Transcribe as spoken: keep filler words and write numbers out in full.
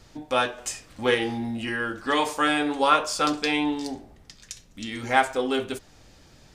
But when your girlfriend wants something, you have to live to